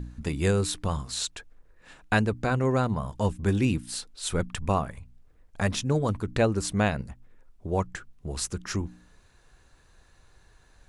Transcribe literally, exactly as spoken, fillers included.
The years passed, and the panorama of beliefs swept by, and no one could tell this man what was the truth.